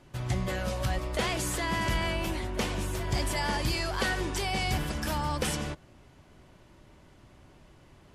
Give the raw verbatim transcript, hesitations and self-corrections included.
I know what they say. They tell you I'm difficult.